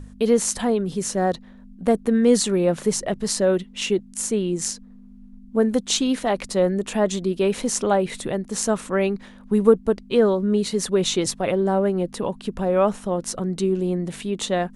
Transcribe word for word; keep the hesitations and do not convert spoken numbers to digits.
It is time, he said, that the misery of this episode should cease. When the chief actor in the tragedy gave his life to end the suffering, we would but ill meet his wishes by allowing it to occupy our thoughts unduly in the future.